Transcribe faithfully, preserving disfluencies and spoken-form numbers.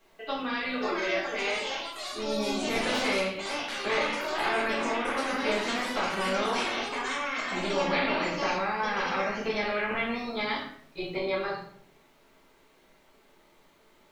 Tomar y lo volveré a hacer. Y siento que pues, a lo mejor cuando fui al semáforo, digo, bueno, estaba, ahora sí que ya no era una niña y tenía más